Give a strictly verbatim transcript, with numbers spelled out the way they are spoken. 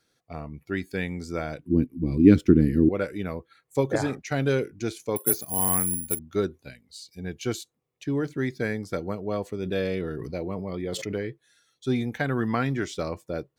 um, three things that went well yesterday or whatever, you know, focusing, yeah. trying to just focus on the good things. And it's just two or three things that went well for the day or that went well yesterday. So you can kind of remind yourself that